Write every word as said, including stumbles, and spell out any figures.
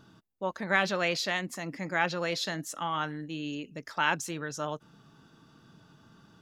Well, congratulations, and congratulations on the the C L A B S I results.